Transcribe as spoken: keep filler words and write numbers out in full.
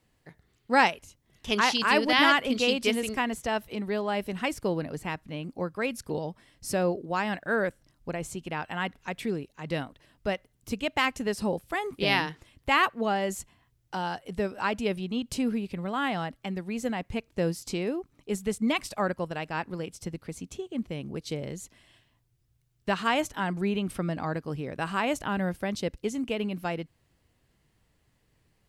Right. Can she do I, I would that? not Can engage in this kind of stuff in real life in high school when it was happening or grade school. So why on earth would I seek it out? And I, I truly, I don't. But to get back to this whole friend thing, yeah. that was uh, the idea of you need two who you can rely on. And the reason I picked those two is this next article that I got relates to the Chrissy Teigen thing, which is the highest, I'm reading from an article here, the highest honor of friendship isn't getting invited